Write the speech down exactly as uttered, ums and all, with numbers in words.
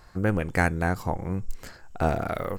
ไม่เหมือนกันนะของเอ่อ